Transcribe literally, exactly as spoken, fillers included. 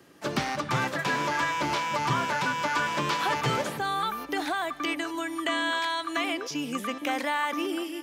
चीज करारी